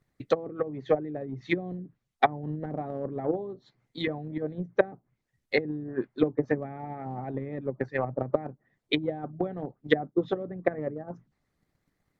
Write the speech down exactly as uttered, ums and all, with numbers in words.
lo visual y la edición, a un narrador la voz y a un guionista el, lo que se va a leer, lo que se va a tratar. Y ya, bueno, ya tú solo te encargarías